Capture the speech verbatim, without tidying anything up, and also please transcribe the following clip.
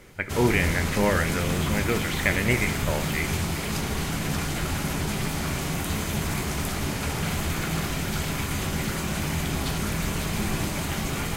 Like Odin and Thor and those, like those are Scandinavian mythology.